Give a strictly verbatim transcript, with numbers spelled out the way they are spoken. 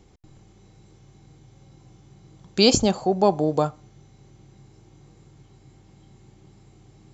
песня хуба буба